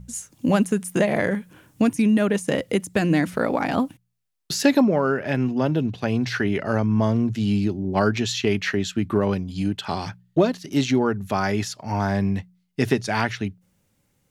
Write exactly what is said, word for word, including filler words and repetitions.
Once it's there, once you notice it, it's been there for a while. Sycamore and London plane tree are among the largest shade trees we grow in Utah. What is your advice on if it's actually